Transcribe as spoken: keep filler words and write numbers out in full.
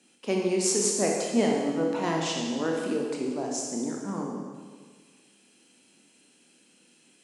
Can you suspect him of a passion or a fealty less than your own?